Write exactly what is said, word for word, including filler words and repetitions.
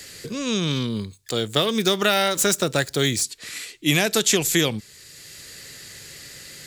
Hmm, to je veľmi dobrá cesta takto ísť. I natočil film.